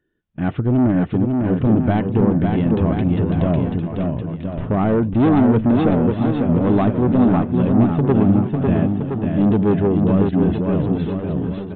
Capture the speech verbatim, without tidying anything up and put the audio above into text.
African American opened the back door and began talking to the dog. Pryor, dealing with Miss Ellis, more likely than not, led me to believe that the individual was Miss Ellis.